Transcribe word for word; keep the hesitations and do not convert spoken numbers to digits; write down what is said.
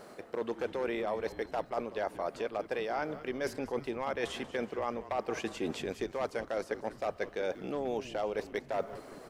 Producătorii au respectat planul de afaceri la trei ani, primesc în continuare și pentru anul patru și cinci. În situația în care se constată că nu și-au respectat